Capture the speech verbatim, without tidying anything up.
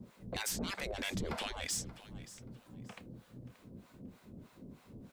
and snapping it into place.